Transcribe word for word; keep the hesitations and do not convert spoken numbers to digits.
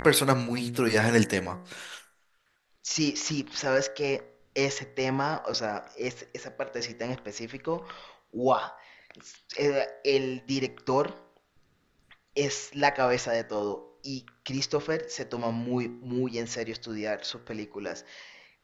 personas muy instruidas en el tema. Sí, sí, sabes que ese tema, o sea, es, esa partecita en específico, ¡guau! Eh, El director es la cabeza de todo y Christopher se toma muy, muy en serio estudiar sus películas.